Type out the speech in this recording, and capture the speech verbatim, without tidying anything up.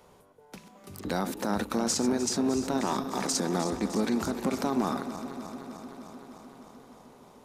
Daftar klasemen sementara Arsenal di peringkat pertama.